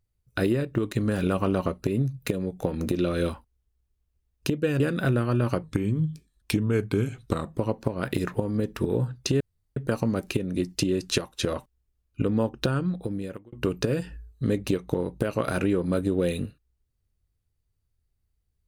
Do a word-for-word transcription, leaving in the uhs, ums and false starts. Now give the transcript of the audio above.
aya twagi me aloka loka piny kemo komgi loyo. Ki bene yan aloka loka piny ki mede pa poka poka i rwom me two tye peko ma kingi tye cok cok. Lumok tam omyero gutute me giko peko aryo magi weng.